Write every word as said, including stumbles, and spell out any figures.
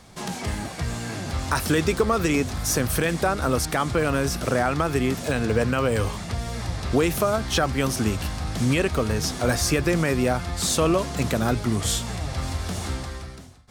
Atlético Madrid se enfrentan a los campeones Real Madrid en el Bernabéu. UEFA Champions League, miércoles a las siete y media, solo en Canal Plus.